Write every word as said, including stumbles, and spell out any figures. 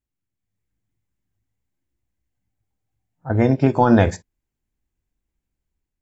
Again click on next.